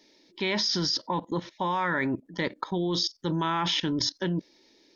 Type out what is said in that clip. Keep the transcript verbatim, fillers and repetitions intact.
Gases of the firing that caused the Martians' invasion.